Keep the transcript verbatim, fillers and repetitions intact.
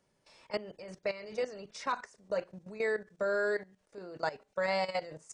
and his bandages, and he chucks like weird bird food, like bread and